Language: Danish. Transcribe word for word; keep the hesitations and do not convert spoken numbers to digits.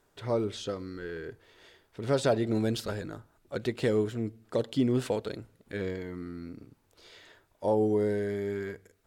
hold, som øh, for det første har de ikke nogen venstre hænder, og det kan jo sådan godt give en udfordring. Øh, og, øh,